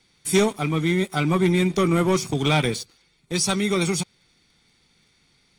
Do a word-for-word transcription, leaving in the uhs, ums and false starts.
Al, movi al movimiento Nuevos Juglares. Es amigo de sus